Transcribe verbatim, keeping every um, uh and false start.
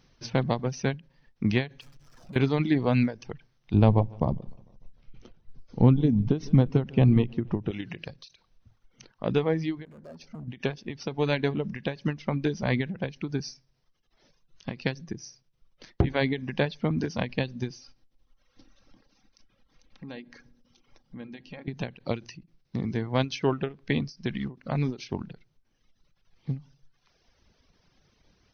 That's why Baba said, get. There is only one method, love of Baba. Only this method can make you totally detached. Otherwise, you get attached from detached. If suppose I develop detachment from this, I get attached to this. I catch this. If I get detached from this, I catch this. Like when they carry that earthy, and they one shoulder pains, they do another shoulder. You know.